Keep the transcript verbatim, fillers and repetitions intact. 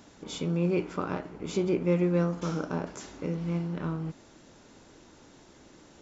she made it for art she did very well for her art and then um